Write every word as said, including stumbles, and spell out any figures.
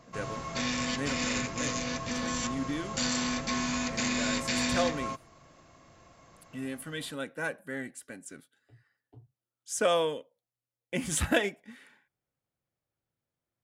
Devil. They don't know the way. Like you do. And uh, it says, tell me. And information like that, very expensive. So it's like,